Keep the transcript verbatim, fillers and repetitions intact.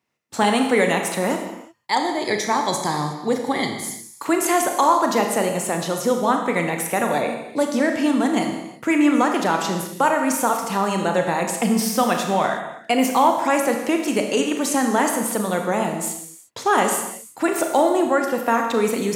Planning for your next trip? Elevate your travel style with Quince. Quince has all the jet-setting essentials you'll want for your next getaway, like European linen, premium luggage options, buttery soft Italian leather bags, and so much more. And is all priced at fifty to eighty percent less than similar brands. Plus, Quince only works with factories that use